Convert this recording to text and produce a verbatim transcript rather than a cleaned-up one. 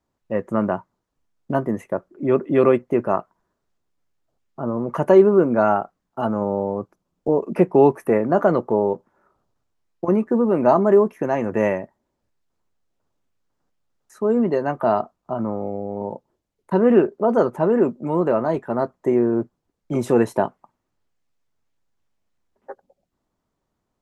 えっと、なんだ、なんていうんですか、よ鎧っていうか、あの、硬い部分が、あの、お、結構多くて、中のこう、お肉部分があんまり大きくないので、そういう意味でなんか、あのー食べる、わざわざ食べるものではないかなっていう印象でした。